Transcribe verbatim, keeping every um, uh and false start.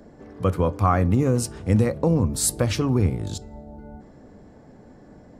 but were pioneers in their own special ways.